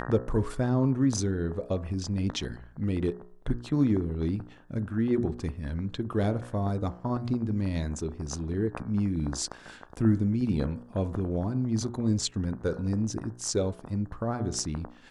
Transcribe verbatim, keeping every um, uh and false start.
The profound reserve of his nature made it peculiarly agreeable to him to gratify the haunting demands of his lyric muse through the medium of the one musical instrument that lends itself in privacy